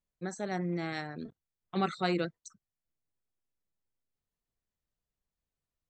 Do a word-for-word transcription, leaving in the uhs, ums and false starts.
مثلا آه، عمر خيرت.